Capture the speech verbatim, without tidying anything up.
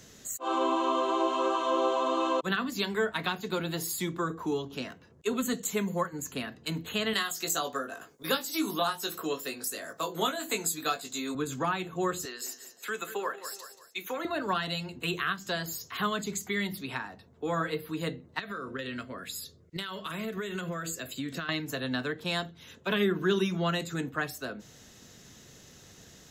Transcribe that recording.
When I was younger, I got to go to this super cool camp. It was a Tim Hortons camp in Kananaskis, Alberta. We got to do lots of cool things there, but one of the things we got to do was ride horses through the forest. Before we went riding, they asked us how much experience we had, or if we had ever ridden a horse. Now, I had ridden a horse a few times at another camp, but I really wanted to impress them.